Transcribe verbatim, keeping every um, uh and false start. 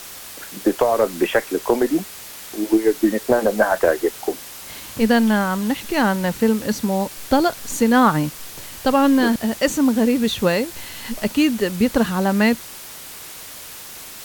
بتعرض بشكل كوميدي وبنتمنى انها تعجبكم. اذا عم نحكي عن فيلم اسمه طلق صناعي. طبعا اسم غريب شوي، اكيد بيطرح علامات